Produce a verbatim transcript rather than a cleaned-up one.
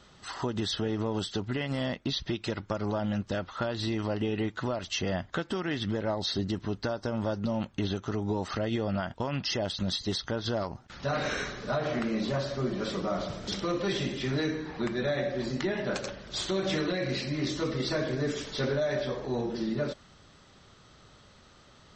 В ходе своего выступления и спикер парламента Абхазии Валерий Кварчия, который избирался депутатом в одном из округов района. Он, в частности, сказал: «Так дальше нельзя строить государство. Сто тысяч человек выбирает президента, сто человек, если сто пятьдесят человек собираются у президента».